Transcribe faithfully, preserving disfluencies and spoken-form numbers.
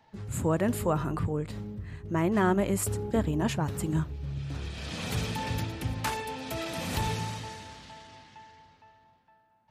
vor den Vorhang holt. Mein Name ist Verena Schwarzinger.